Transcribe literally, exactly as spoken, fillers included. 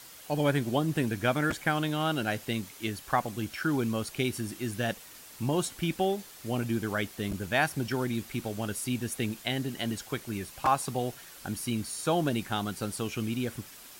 Although I think one thing the governor's counting on, and I think is probably true in most cases, is that most people want to do the right thing. The vast majority of people want to see this thing end and end as quickly as possible. I'm seeing so many comments on social media from